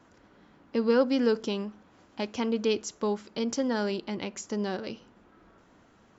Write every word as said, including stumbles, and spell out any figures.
It will be looking at candidates both internally and externally.